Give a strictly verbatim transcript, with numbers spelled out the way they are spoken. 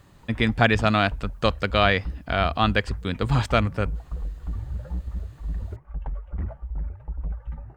Paddy sanoi, että totta kai ää, anteeksi pyyntö vastaanottaa.